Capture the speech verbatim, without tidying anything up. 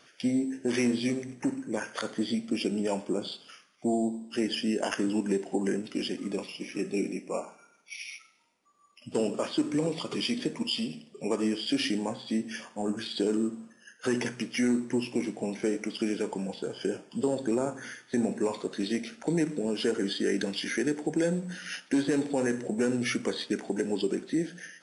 qui résume toute la stratégie que j'ai mise en place pour réussir à résoudre les problèmes que j'ai identifiés dès le départ. Donc, à ce plan stratégique, cet outil, on va dire ce schéma-ci, en lui seul, récapitule tout ce que je compte faire et tout ce que j'ai déjà commencé à faire. Donc là, c'est mon plan stratégique. Premier point, j'ai réussi à identifier les problèmes. Deuxième point, les problèmes, je suis passé des problèmes aux objectifs.